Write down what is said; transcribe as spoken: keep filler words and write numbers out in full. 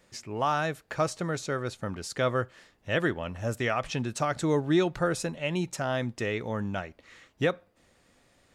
live customer service from Discover. Everyone has the option to talk to a real person anytime, day or night. Yep.